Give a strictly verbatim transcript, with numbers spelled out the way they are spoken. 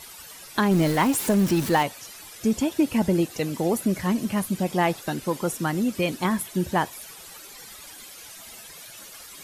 Eine Leistung, die bleibt. Die Techniker belegt im großen Krankenkassenvergleich von Focus Money den ersten Platz.